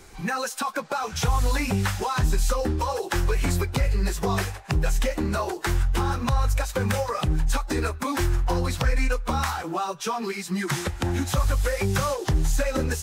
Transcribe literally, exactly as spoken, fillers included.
Now let's talk about John Lee. Why is it so bold? But he's forgetting his wallet, that's getting old. Paimon's got Spamora tucked in a boot, always ready to buy while John Lee's mute. You talk a big dough, sailing the